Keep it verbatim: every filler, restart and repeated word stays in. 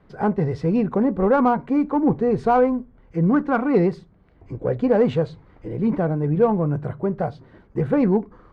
Antes de seguir con el programa, que como ustedes saben, en nuestras redes, en cualquiera de ellas, en el Instagram de Bilongo, en nuestras cuentas de Facebook,